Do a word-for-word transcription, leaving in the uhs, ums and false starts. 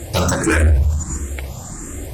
Santa Clara.